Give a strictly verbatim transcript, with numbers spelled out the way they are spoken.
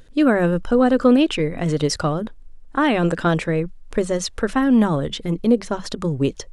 You are of a poetical nature, as it is called. I, on the contrary, possess profound knowledge and inexhaustible wit.